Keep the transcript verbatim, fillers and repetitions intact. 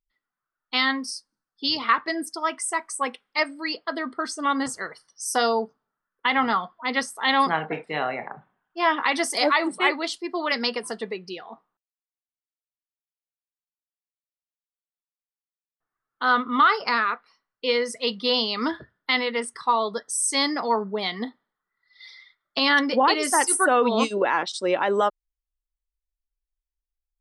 And he happens to like sex like every other person on this earth. So I don't know. I just, I don't. It's not a big deal, yeah. Yeah, I just, I, I, I wish people wouldn't make it such a big deal. Um, my app is a game, and it is called Sin or Win. And Why it is, is that super so cool. you, Ashley? I love